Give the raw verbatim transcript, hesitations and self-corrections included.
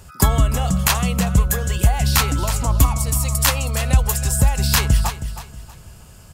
Growing up, I ain't never really had shit. Lost my pops in sixteen, man, that was the saddest shit. I